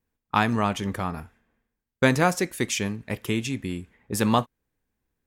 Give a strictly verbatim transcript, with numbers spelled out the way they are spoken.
I'm Rajan Khanna. Fantastic Fiction at K G B is a monthly